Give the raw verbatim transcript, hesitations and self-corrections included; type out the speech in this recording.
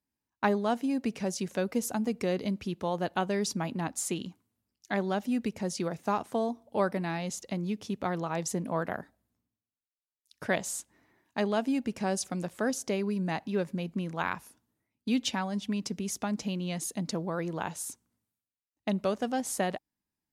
I love you because you focus on the good in people that others might not see. I love you because you are thoughtful, organized, and you keep our lives in order. Chris, I love you because from the first day we met, you have made me laugh. You challenge me to be spontaneous and to worry less. And both of us said,